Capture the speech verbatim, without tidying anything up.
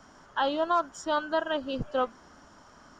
Hay una opción de registro.